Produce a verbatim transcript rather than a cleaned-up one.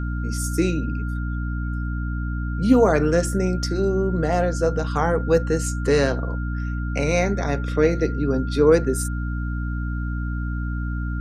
receive. You are listening to Matters of the Heart with Estelle, and I pray that you enjoyed this